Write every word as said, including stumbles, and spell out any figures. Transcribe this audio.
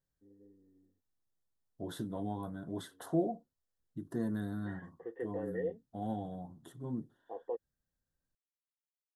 음, 오십 넘어가면 오십 초? 이때는 그렇게 빨리? 좀, 어, 지금 아빠,